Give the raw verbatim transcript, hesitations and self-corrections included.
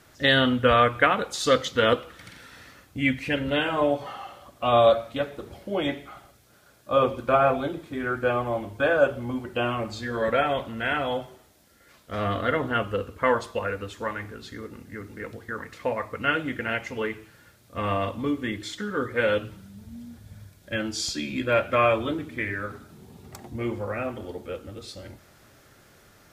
and uh, got it such that you can now uh, get the point of the dial indicator down on the bed, move it down and zero it out, and now uh, I don't have the, the power supply to this running because you wouldn't, you wouldn't be able to hear me talk, but now you can actually uh, move the extruder head and see that dial indicator move around a little bit into this thing.